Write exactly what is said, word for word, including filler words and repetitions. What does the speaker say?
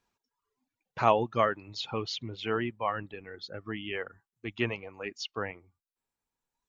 Powell Gardens hosts Missouri Barn Dinners every year, beginning in late spring.